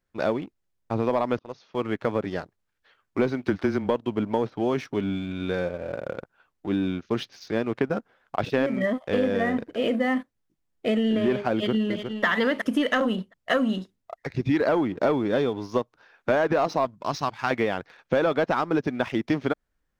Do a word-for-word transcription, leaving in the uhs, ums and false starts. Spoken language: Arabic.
قوي، هتعتبر عملت خلاص فور ريكفري يعني. ولازم تلتزم برضو بالماوث ووش وال والفرشة السنان وكده، ايه عشان ده ايه آه، ده ايه ده ال... اللي يلحق ال... الجرد. التعليمات كتير قوي قوي. كتير قوي قوي، ايوه بالظبط. فهي دي اصعب اصعب حاجه يعني. فهي لو جت عملت الناحيتين في